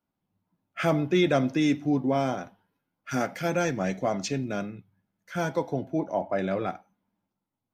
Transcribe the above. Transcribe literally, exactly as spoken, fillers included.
ฮัมตี้ดัมตี้พูดว่าหากข้าได้หมายความเช่นนั้นข้าก็คงพูดออกไปแล้วล่ะ